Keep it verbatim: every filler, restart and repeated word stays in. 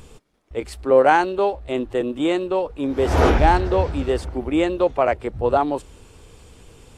explorando, entendiendo, investigando y descubriendo para que podamos